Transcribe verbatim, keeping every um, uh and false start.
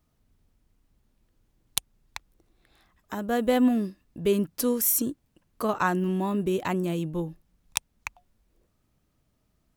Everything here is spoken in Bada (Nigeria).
Ababemu bentusi kɔ anu mɔ́ be anyayibo.